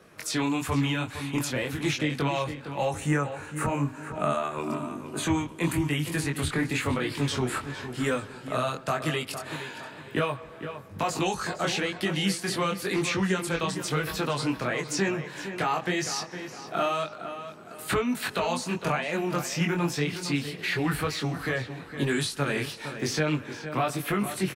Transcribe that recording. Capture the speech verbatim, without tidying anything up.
Und von mir in Zweifel gestellt, aber auch hier von, äh, so empfinde ich das etwas kritisch vom Rechnungshof hier äh, dargelegt. Ja, was noch erschreckend ist, das war im Schuljahr zweitausendzwölf zweitausenddreizehn gab es äh, fünftausenddreihundertsiebenundsechzig Schulversuche in Österreich. Das sind quasi fünfzig